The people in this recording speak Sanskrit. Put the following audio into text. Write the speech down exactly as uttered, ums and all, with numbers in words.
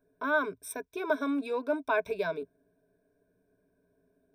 आम्, सत्यमहं योगं पाठयामि।